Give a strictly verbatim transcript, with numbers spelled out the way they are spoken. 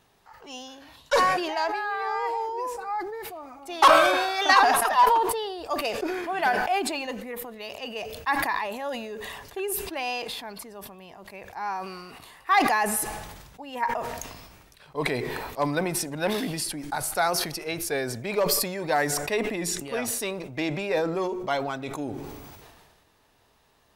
We happy love you. This song before. T love T. Okay, moving on. A J, you look beautiful today. Again, Aka, I hail you. Please play Shantizo for me. Okay. Um. Hi guys. We have. Oh. Okay. Um. Let me see, let me read this tweet. At Styles fifty-eight says, "Big ups to you guys. K-Peace, yeah. Please sing Baby Hello by Wande Cool."